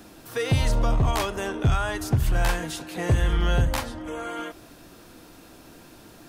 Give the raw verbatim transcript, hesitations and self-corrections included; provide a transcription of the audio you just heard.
Faced by all the lights and flashy cameras.